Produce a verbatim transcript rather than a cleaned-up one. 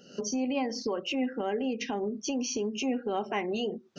基链锁聚合历程进行聚合反应。